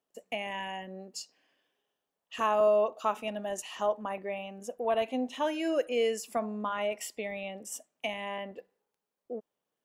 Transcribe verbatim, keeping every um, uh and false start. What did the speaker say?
and how coffee enemas help migraines. What I can tell you is from my experience and